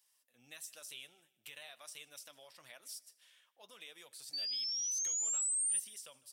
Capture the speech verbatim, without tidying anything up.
nästlas in, grävas in nästan var som helst. Och de lever ju också sina liv i skuggorna, precis som